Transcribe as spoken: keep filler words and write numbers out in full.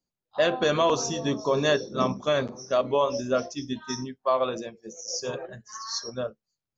Elle permet aussi de connaître l'empreinte carbone des actifs détenus par les investisseurs institutionnels.